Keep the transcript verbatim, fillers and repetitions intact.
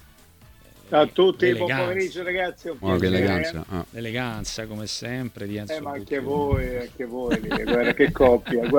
A tutti, buon pomeriggio ragazzi, un oh, piacere, l'eleganza. Eh? Ah. L'eleganza come sempre di Enzo eh, ma anche voi, anche voi, guarda che coppia, guarda